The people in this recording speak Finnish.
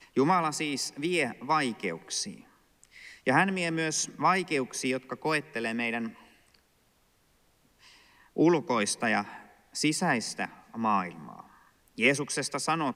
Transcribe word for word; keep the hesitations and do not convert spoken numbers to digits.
Jumala siis vie vaikeuksiin. Ja hän vie myös vaikeuksia, jotka koettelee meidän ulkoista ja sisäistä maailmaa. Jeesuksesta sanottiin,